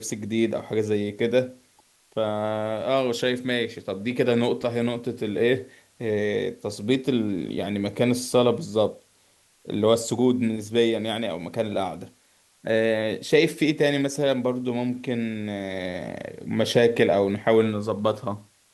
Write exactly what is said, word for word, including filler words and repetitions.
لبس جديد او حاجة زي كده. فا اه شايف ماشي. طب دي كده نقطة، هي نقطة الايه، إيه، تظبيط ال... يعني مكان الصلاة بالظبط، اللي هو السجود نسبيا يعني، او مكان القعدة. آه، شايف في ايه تاني مثلا برضو ممكن آه، مشاكل او نحاول نظبطها؟